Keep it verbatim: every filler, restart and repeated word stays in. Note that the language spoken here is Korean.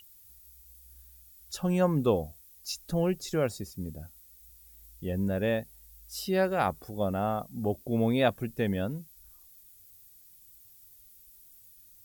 청염도, 치통을 치료할 수 있습니다. 옛날에 치아가 아프거나 목구멍이 아플 때면